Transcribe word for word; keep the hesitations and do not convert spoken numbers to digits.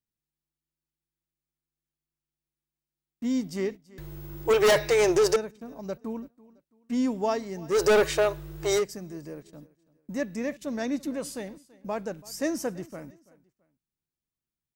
P Z will be acting in this direction on the tool, P Y in this direction, P X in this direction. Their direction magnitude is same, but the sense are different.